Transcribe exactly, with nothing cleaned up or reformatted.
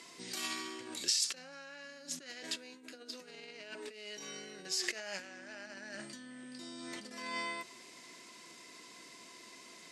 The stars that twinkles way up in the sky.